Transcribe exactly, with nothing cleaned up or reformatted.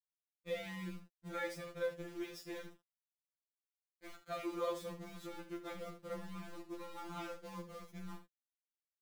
caluroso,